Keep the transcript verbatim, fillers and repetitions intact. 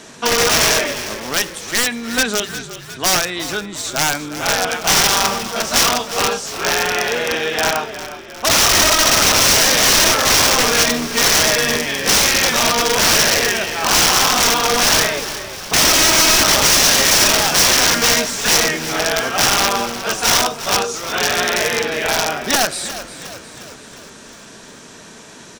Rich in lizards, flies and sand, we're bound for South Australia. Rolling king, away, away. We sing, we're bound for South Australia. Yes.